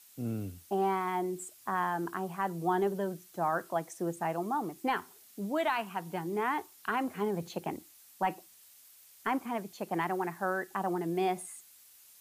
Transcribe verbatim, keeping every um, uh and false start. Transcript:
Mm. And um, I had one of those dark, like suicidal moments. Now, would I have done that? I'm kind of a chicken. Like, I'm kind of a chicken. I don't want to hurt. I don't want to miss.